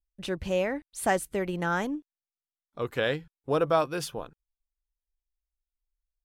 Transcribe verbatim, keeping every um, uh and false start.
Larger pair, size thirty-nine. Okay, what about this one?